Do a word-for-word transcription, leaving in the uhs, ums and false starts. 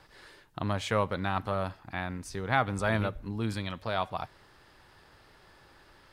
I'm going to show up at Napa and see what happens. I ended up losing in a playoff last.